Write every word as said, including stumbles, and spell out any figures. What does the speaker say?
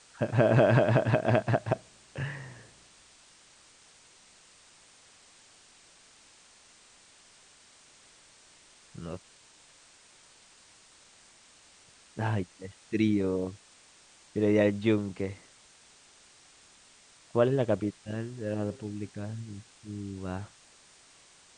No. Ay, qué frío. Yo le di al yunque. ¿Cuál es la capital de la República de Cuba?